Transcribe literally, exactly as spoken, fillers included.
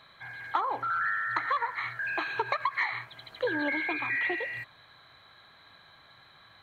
Oh. Do you really think I'm pretty?